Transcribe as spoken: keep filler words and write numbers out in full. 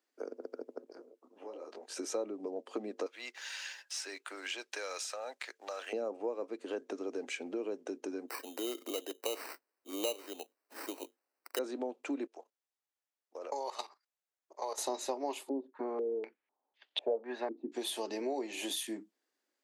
Euh, voilà, donc c'est ça le, mon premier avis, c'est que G T A cinq n'a rien à voir avec Red Dead Redemption deux. Red Dead Redemption deux la dépasse largement, sur quasiment tous les points. Voilà. Oh, oh, sincèrement, je pense que tu abuses un petit peu sur les mots et je suis